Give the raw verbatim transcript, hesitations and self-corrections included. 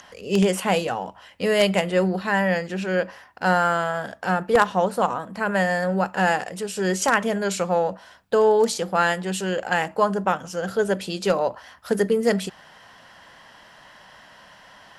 一些菜肴，因为感觉武汉人就是呃呃比较豪爽，他们晚呃就是夏天的时候都喜欢就是哎光着膀子喝着啤酒，喝着冰镇啤。